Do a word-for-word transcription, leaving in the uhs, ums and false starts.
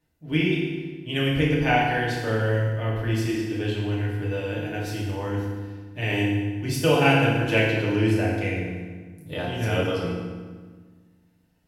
We, you know, we picked the Packers for our preseason division winner for the N F C North, and we still had them projected to lose that game. Yeah, you know, so it doesn't.